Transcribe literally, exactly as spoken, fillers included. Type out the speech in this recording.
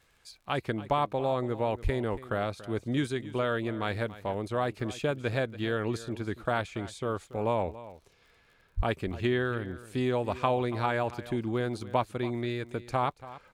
I can bop along the volcano crest with music blaring in my headphones, or I can shed the headgear and listen to the crashing surf below. I can hear and feel the howling high-altitude winds buffeting me at the top,